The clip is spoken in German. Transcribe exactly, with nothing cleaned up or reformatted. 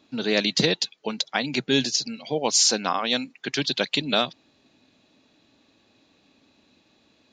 Realität und eingebildeten Horrorszenarien getöteter Kinder